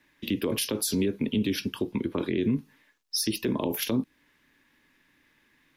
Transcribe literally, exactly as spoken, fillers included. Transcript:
die dort stationierten indischen Truppen überreden, sich dem Aufstand